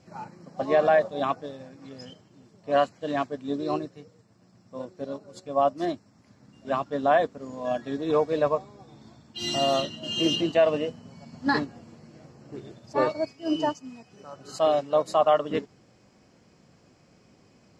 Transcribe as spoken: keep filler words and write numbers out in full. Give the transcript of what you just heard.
पलिया लाए तो यहाँ पे ये केयर हॉस्पिटल यहाँ पे डिलीवरी होनी थी, तो फिर उसके बाद में यहाँ पे लाए, फिर वो डिलीवरी हो गई लगभग तीन तीन चार बजे लगभग सात आठ बजे।